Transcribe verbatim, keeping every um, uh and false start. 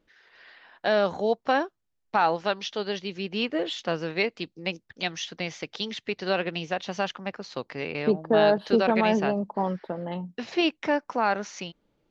A roupa, pá, levamos todas divididas, estás a ver? Tipo, nem que ponhamos tudo em saquinhos para ir tudo organizado, já sabes como é que eu sou, que é uma Fica, tudo fica mais organizado. em conta, né? Fica, claro, sim.